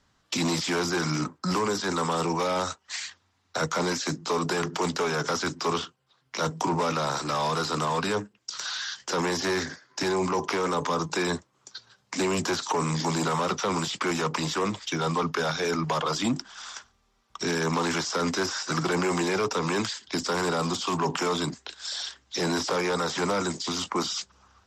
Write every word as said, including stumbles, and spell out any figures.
que inició desde el lunes en la madrugada acá en el sector del Puente Boyacá, sector la curva la, la hora de Zanahoria. También se tiene un bloqueo en la parte límites con Cundinamarca, el municipio de Villapinzón, llegando al peaje del Barracín. Eh, manifestantes del gremio minero también que están generando estos bloqueos en, en esta vía nacional. Entonces, pues